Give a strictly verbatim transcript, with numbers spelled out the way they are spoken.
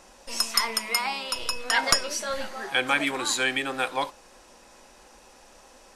Alright. And maybe you want to zoom in on that lock.